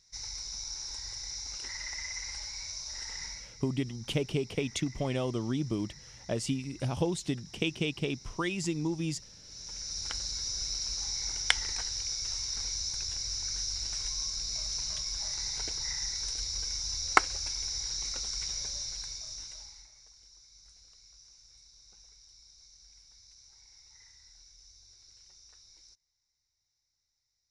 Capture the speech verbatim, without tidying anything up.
who did K K K two point oh, the reboot, as he hosted K K K praising movies